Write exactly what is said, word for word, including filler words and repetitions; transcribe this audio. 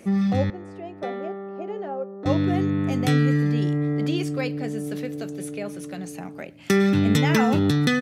Open string for hit, hit a note, open, and then hit the D. The D is great because it's the fifth of the scales. It's going to sound great. And now